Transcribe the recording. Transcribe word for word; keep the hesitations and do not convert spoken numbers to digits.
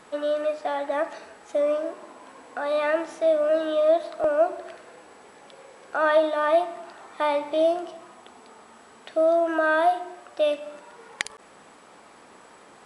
My name is Arda. Seven, I am seven years old. I like helping to my dad.